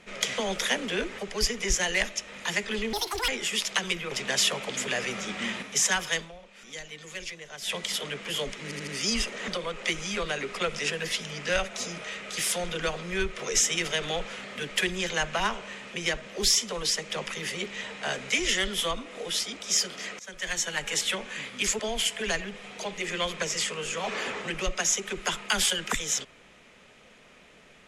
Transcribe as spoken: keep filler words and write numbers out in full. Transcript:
qui sont en train de proposer des alertes avec le numérique. Juste améliorer l'ordination, comme vous l'avez dit. Et ça, vraiment, il y a les nouvelles générations qui sont de plus en plus vives. Dans notre pays, on a le club des jeunes filles leaders qui, qui font de leur mieux pour essayer vraiment de tenir la barre. Mais il y a aussi dans le secteur privé euh, des jeunes hommes aussi qui se, s'intéressent à la question. Il faut penser que la lutte contre les violences basées sur le genre ne doit passer que par un seul prisme.